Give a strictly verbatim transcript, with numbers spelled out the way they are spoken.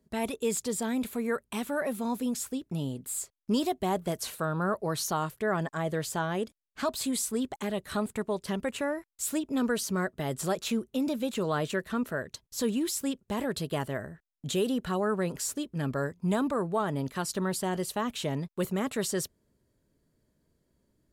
bed is designed for your ever-evolving sleep needs. Need a bed that's firmer or softer on either side? Helps you sleep at a comfortable temperature? Sleep Number Smart Beds let you individualize your comfort, so you sleep better together. J D Power ranks Sleep Number number one in customer satisfaction with mattresses